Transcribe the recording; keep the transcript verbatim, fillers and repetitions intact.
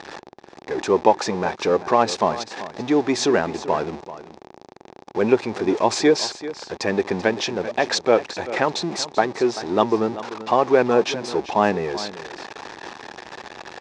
Go to a boxing match or a prize fight, and you'll be surrounded by them. When looking for the osseous, attend a convention of expert accountants, bankers, lumbermen, hardware merchants, or pioneers.